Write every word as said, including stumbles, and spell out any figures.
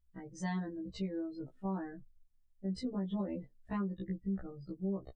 I examined the materials of the fire, and to my joy found it to be composed of wood.